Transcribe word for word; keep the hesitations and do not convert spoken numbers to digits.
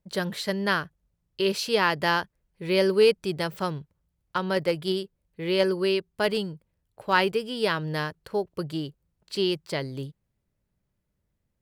ꯖꯪꯁꯟꯅ ꯑꯦꯁꯤꯌꯥꯗ railway ꯇꯤꯟꯅꯐꯝ ꯑꯃꯗꯒꯤ railway ꯄꯔꯤꯡ ꯈ꯭ꯋꯥꯏꯗꯒꯤ ꯌꯥꯝꯅ ꯊꯣꯛꯄꯒꯤ ꯆꯦ ꯆꯜꯂꯤ꯫